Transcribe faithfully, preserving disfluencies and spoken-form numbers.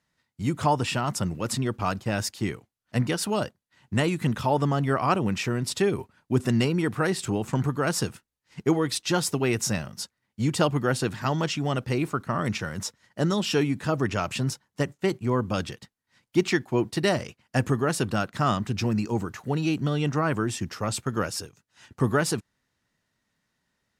You call the shots on what's in your podcast queue. And guess what? Now you can call them on your auto insurance too with the Name Your Price tool from Progressive. It works just the way it sounds. You tell Progressive how much you want to pay for car insurance, and they'll show you coverage options that fit your budget. Get your quote today at Progressive dot com to join the over twenty-eight million drivers who trust Progressive. Progressive.